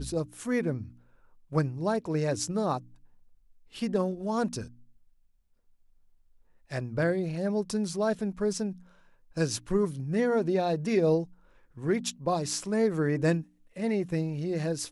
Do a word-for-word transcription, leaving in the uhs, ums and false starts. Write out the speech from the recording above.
of freedom when likely as not he don't want it. And Barry Hamilton's life in prison has proved nearer the ideal reached by slavery than anything he has